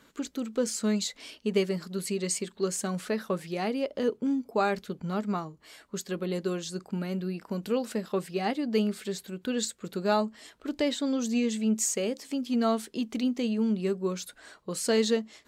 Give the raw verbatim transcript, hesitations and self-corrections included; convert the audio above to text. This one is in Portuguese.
perturbações e devem reduzir a circulação ferroviária a um quarto de normal. Os trabalhadores de comando e controle ferroviário da Infraestruturas de Portugal protestam nos dias vinte e sete, vinte e nove e trinta e um de agosto, ou seja,